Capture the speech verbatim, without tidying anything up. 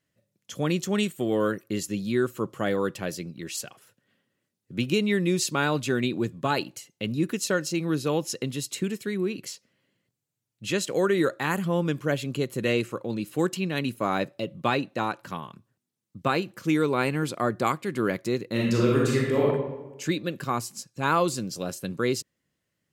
twenty twenty-four is the year for prioritizing yourself. Begin your new smile journey with Byte, and you could start seeing results in just two to three weeks. Just order your at-home impression kit today for only fourteen ninety-five at byte dot com. Byte clear aligners are doctor-directed and delivered to your door. Treatment costs thousands less than braces.